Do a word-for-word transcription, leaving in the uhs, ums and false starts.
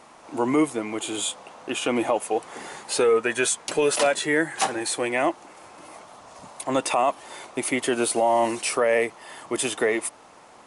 remove them, which is extremely helpful. So they just pull this latch here and they swing out. On the top, they feature this long tray, which is great